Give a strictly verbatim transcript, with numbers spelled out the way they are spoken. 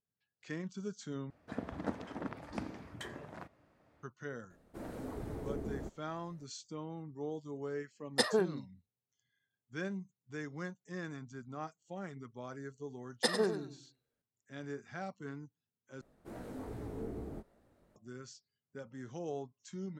came to the tomb prepared, but they found the stone rolled away from the tomb. Then they went in and did not find the body of the Lord Jesus. And it happened as this, that behold, two